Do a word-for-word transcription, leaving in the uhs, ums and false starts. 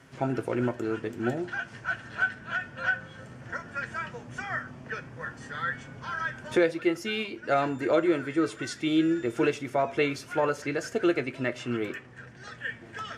pump the volume up a little bit more. So as you can see, um, the audio and visual is pristine, the Full H D file plays flawlessly. Let's take a look at the connection rate.